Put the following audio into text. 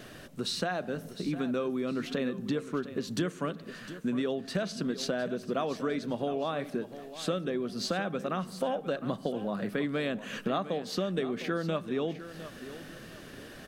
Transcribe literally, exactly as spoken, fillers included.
The Sabbath, even though we understand it different, it's different than the Old Testament Sabbath, but I was raised my whole life that Sunday was the Sabbath, and I thought that my whole life, amen. And I thought Sunday was sure enough the Old